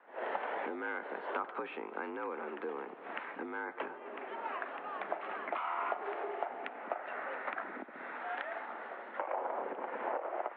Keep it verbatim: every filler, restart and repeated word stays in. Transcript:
America, stop pushing. I know what I'm doing. America.